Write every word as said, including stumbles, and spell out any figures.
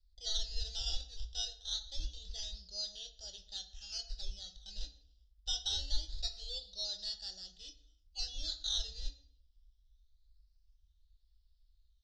कार्यस्थल आफै डिजाइन गर्ने तरिका थाहा छैन भने तपाईलाई सहयोग गर्नका लागि अन्य आरबी